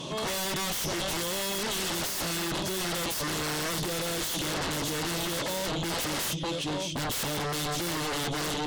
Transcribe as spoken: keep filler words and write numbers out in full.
کارش به جایی رسید غیر از اگرش یک نظری آب بکش بکش بر سرمنزل عبور